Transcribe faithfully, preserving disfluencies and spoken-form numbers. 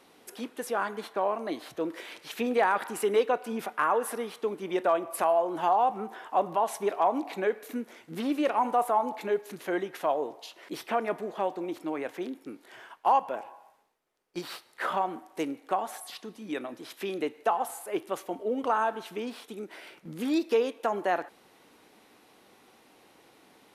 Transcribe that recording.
Das gibt es ja eigentlich gar nicht. Und ich finde auch diese negative Ausrichtung, die wir da in Zahlen haben, an was wir anknüpfen, wie wir an das anknüpfen, völlig falsch. Ich kann ja Buchhaltung nicht neu erfinden, aber ich kann den Gast studieren und ich finde das etwas vom unglaublich Wichtigen. Wie geht dann der